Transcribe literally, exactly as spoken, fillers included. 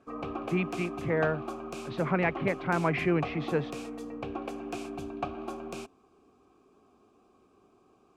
deep, deep care. I said, honey, I can't tie my shoe. And she says,